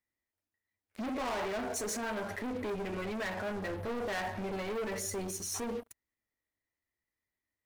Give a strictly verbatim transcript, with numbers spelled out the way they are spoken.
Juba oli otsa saanud gripihirmu nime kandev toode, mille juures seisis silt